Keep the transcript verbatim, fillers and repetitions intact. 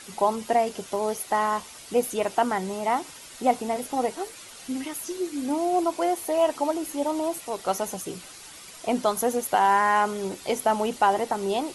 en contra y que todo está de cierta manera, y al final es como de, ¡ah! No era así, no, no puede ser, ¿cómo le hicieron esto? Cosas así. Entonces está, está muy padre también.